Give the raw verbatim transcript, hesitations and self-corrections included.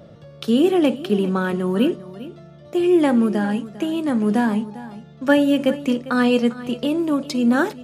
കേരളക്കിളിമാനൂരിൽ തെള്ളമുതായി തേനമുതായി വൈയകത്തിൽ ആയിരത്തി എണ്ണൂറ്റി നാല്